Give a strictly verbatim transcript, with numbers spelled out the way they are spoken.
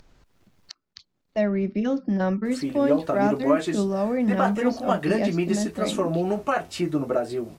Filho, e Altamiro Borges debateram como a grande mídia se transformou num partido no Brasil.